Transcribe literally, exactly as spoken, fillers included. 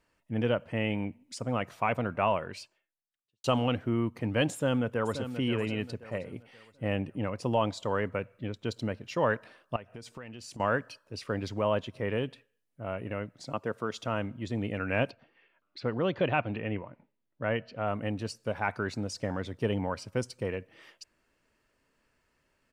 and ended up paying something like five hundred dollars to someone who convinced them that there was a fee they needed to pay. And, you know, it's a long story, but you know, just to make it short, like this friend is smart, this friend is well-educated, uh, you know, it's not their first time using the internet. So it really could happen to anyone, right? Um, and just the hackers and the scammers are getting more sophisticated.